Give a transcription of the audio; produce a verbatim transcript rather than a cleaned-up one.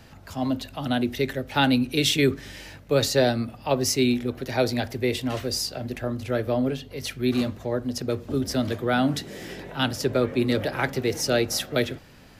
comment on any particular planning issue. But um, obviously, look, with the Housing Activation Office, I'm determined to drive on with it. It's really important. It's about boots on the ground, and it's about being able to activate sites right